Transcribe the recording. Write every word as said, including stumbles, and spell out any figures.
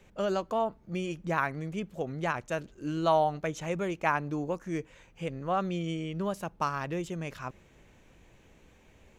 เออแล้วก็มีอีกอย่างหนึ่งที่ผมอยากจะลองไปใช้บริการดูก็คือเห็นว่ามีนวดสปาด้วยใช่ไหมครับ